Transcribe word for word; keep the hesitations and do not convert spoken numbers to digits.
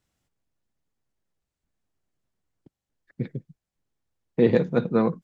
Iya, sama-sama.